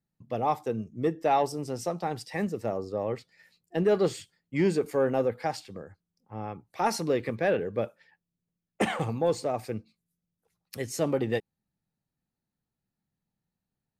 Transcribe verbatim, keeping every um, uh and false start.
but often mid thousands and sometimes tens of thousands of dollars, and they'll just use it for another customer, um, possibly a competitor, but most often it's somebody that